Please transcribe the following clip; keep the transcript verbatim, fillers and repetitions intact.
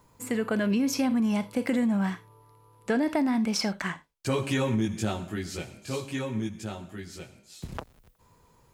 するこのミュージアムにやってくるのはどなたなんでしょうか。Tokyo Midtown Presents Tokyo Midtown Presents